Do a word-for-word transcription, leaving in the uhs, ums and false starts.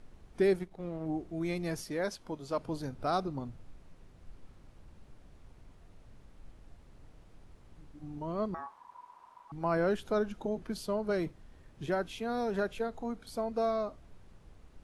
teve com o I N S S, pô, dos aposentados, mano. Mano, maior história de corrupção, velho. Já tinha, já tinha a corrupção da,